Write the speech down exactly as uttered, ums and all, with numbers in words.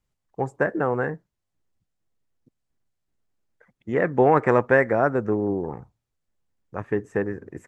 Considero não, né? E é bom aquela pegada do da feiticeira